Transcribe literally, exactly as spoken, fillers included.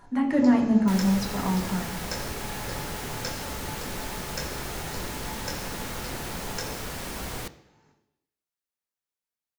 That good night in the garden was for all time.